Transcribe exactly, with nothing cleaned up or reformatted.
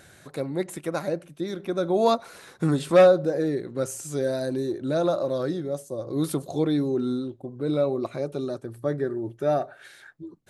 كان ميكس كده، حاجات كتير كده جوه. مش فاهم ده ايه، بس يعني لا لا رهيب يا اسطى، يوسف خوري والقنبله والحاجات اللي هتنفجر وبتاع.